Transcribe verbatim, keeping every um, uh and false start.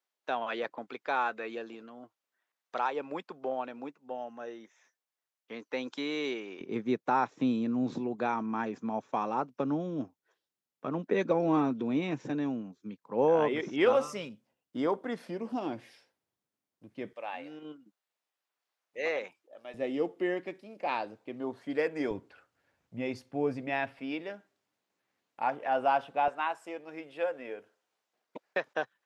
Então, aí é complicado, aí ali no... Praia é muito bom, né? Muito bom, mas a gente tem que evitar, assim, ir nos lugares mais mal falados para não, para não pegar uma doença, né? Uns micróbios. Ah, eu, eu, assim, eu prefiro rancho do que praia. Hum, é. Mas, mas aí eu perco aqui em casa, porque meu filho é neutro. Minha esposa e minha filha, elas acham que elas nasceram no Rio de Janeiro.